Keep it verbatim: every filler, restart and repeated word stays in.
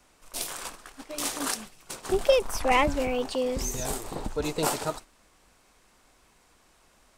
What are you thinking? I think it's raspberry juice. Yeah. What do you think the cup's